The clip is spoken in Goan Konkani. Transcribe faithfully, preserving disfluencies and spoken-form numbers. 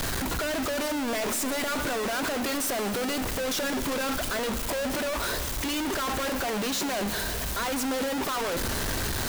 उपकार करून मैक्सविडा प्रौढां खातीर संतुलित पोशण पूरक आनी कोपरो क्लीन कापड कंडिशनर आयज मेरेन पावय.